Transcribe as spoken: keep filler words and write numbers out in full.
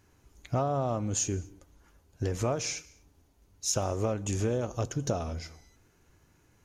Ah ! monsieur, les vaches, ça avale du verre à tout âge.